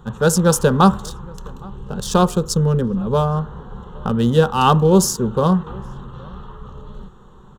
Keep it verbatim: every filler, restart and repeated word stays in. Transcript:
Ich weiß nicht, was der macht. Da ist Scharfschützenmuni, wunderbar. Haben wir hier Armbrust, super.